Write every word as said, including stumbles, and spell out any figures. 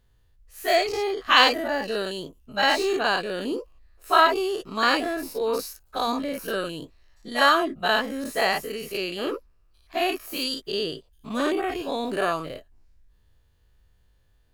Central హైదరాబాద్లోని బషీర్బాగ్లోని Fateh Maidan sports కాంప్లెక్స్లోని Lal Bahadur Sastry stadium H C ఏ మునుపటి home ground.